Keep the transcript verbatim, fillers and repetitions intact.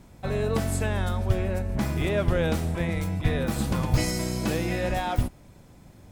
A little town where everything gets known. Lay it out.